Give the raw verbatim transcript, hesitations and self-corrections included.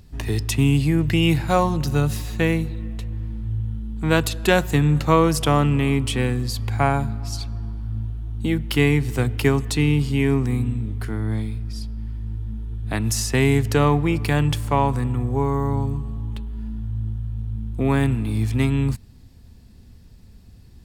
Pity you beheld the fate that death imposed on ages past. You gave the guilty healing grace and saved a weak and fallen world when evening